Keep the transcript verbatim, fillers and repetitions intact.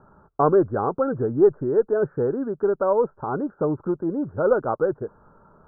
અમે જ્યાં પણ જઈએ છીએ ત્યાં શેરી વિક્રેતાઓ સ્થાનિક સંસ્કૃતિની ઝલક આપે છે.